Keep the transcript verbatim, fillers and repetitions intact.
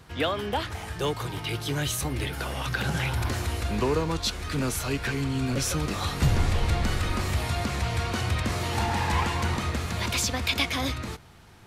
呼んだ。どこに敵が潜んでるかわからない。ドラマチックな再会になりそうだ。私は戦う。